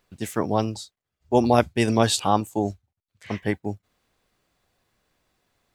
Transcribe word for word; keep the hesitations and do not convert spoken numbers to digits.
the different ones? What might be the most harmful from people?